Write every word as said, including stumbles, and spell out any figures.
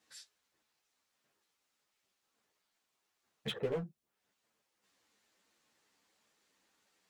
مش كده؟